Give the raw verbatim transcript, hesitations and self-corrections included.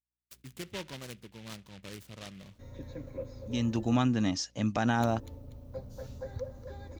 ¿Y qué puedo comer en Tucumán como para ir cerrando? Y en Tucumán tenés empanada,